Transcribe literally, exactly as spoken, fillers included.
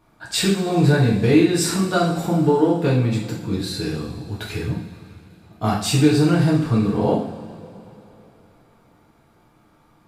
칠구공사님 매일 삼 단 콤보로 백뮤직 듣고 있어요. 어떻게 해요? 아, 집에서는 핸폰으로